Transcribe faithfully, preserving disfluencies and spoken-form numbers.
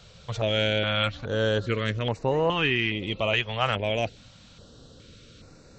Vamos a ver eh, si organizamos todo y, y para ir con ganas, la verdad.